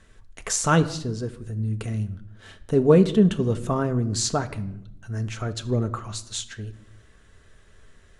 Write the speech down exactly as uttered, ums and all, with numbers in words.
excited as if with a new game. They waited until the firing slackened and then tried to run across the street.